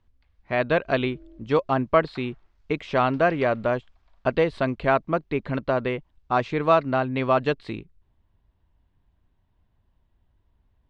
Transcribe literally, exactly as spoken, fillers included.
ਹੈਦਰ ਅਲੀ, ਜੋ ਅਨਪੜ੍ਹ ਸੀ, ਇੱਕ ਸ਼ਾਨਦਾਰ ਯਾਦਦਾਸ਼ਤ ਅਤੇ ਸੰਖਿਆਤਮਕ ਤੀਖਣਤਾ ਦੇ ਆਸ਼ੀਰਵਾਦ ਨਾਲ ਨਿਵਾਜਤ ਸੀ।